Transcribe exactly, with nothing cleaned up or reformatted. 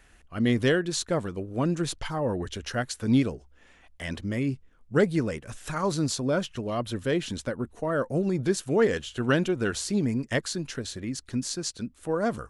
I may there discover the wondrous power which attracts the needle, and may regulate a thousand celestial observations that require only this voyage to render their seeming eccentricities consistent forever.